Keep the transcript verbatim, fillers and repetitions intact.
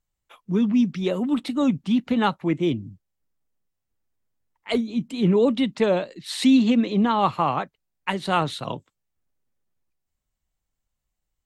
Will we be able to go deep enough within in order to see him in our heart as ourself?